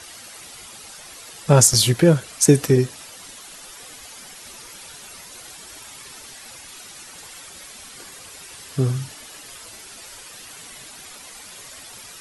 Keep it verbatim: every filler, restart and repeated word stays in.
Ah, c'est super. C'était. Mhm.